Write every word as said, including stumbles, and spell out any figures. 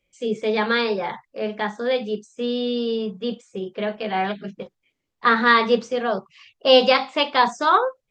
Sí, se llama ella. El caso de Gypsy, Gypsy, creo que era la cuestión. Ajá, Gypsy Rose. Ella se casó